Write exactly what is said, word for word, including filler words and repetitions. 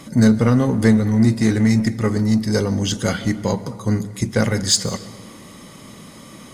Nel brano vengono uniti elementi provenienti dalla musica hip hop con chitarre distorte.